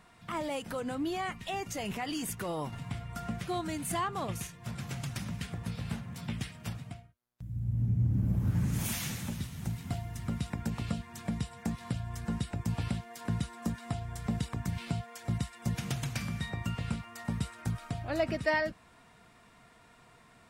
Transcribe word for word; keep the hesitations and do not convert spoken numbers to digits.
a la economía hecha en Jalisco. ¡Comenzamos! Hola, ¿qué tal?